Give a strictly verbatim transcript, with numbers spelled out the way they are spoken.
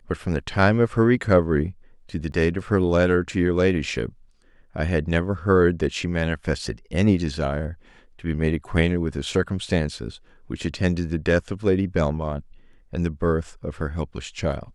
but from the time of her recovery to the date of her letter to your ladyship, I had never heard that she manifested any desire to be made acquainted with the circumstances which attended the death of Lady Belmont and the birth of her helpless child.